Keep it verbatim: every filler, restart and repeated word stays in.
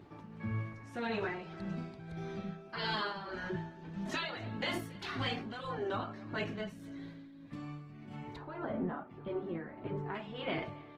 So anyway, um, so anyway, this like little nook, like this toilet nook in here, it's, I hate it.